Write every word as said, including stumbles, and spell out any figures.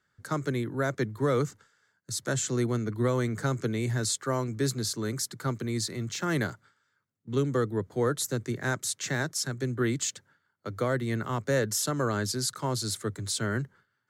company rapid growth, especially when the growing company has strong business links to companies in China. Bloomberg reports that the app's chats have been breached. A Guardian op-ed summarizes causes for concern.